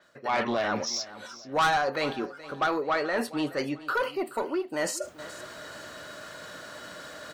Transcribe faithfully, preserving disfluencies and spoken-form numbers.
Wide lens. Why? Uh, thank you. Combined with wide lens means that you could hit for weakness.